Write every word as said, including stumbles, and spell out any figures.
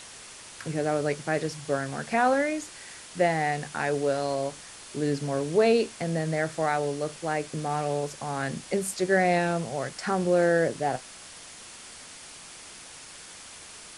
because I was like, if I just burn more calories, then I will lose more weight, and then therefore I will look like the models on Instagram or Tumblr that